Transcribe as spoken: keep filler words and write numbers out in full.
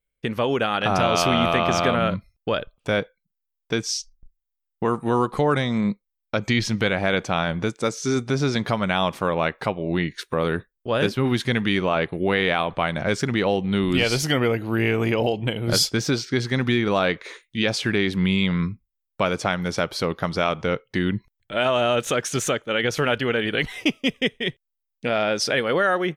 can vote on and tell um, us who you think is gonna what? That that's we're we're recording a decent bit ahead of time. This that's this isn't coming out for like a couple weeks, brother. What? This movie's gonna be like way out by now. It's gonna be old news. Yeah, this is gonna be like really old news. That's, this is this is gonna be like yesterday's meme by the time this episode comes out, dude. Well, uh, it sucks to suck that. I guess we're not doing anything. uh, so anyway, where are we?